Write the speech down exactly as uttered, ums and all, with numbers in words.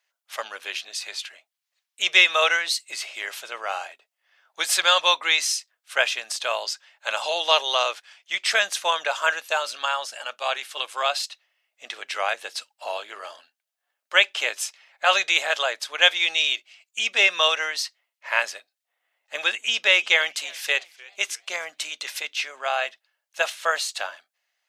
from Revisionist History. eBay Motors is here for the ride. With some elbow grease, fresh installs, and a whole lot of love, you transformed one hundred thousand miles and a body full of rust into a drive that's all your own. Brake kits, L E D headlights, whatever you need, eBay Motors has it. And with eBay Guaranteed Fit, it's guaranteed to fit your ride the first time.